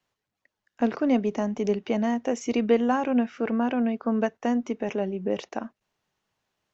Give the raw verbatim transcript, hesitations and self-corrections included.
Alcuni abitanti del pianeta si ribellarono e formarono i Combattenti per la Libertà.